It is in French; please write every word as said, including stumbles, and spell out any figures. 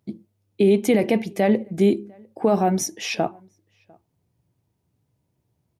et était la capitale des Khwarramshaห์.